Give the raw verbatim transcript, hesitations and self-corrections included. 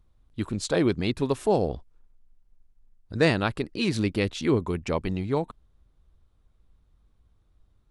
You can stay with me till the fall. And then I can easily get you a good job in New York.